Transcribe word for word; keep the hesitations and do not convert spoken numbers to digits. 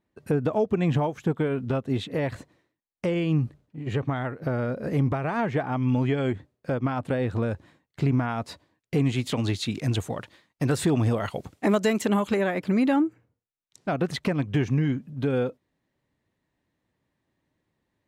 De openingshoofdstukken, dat is echt één, zeg maar, uh, een barrage aan milieumaatregelen, uh, klimaat, energietransitie enzovoort. En dat viel me heel erg op. En wat denkt een hoogleraar economie dan? Nou, dat is kennelijk dus nu de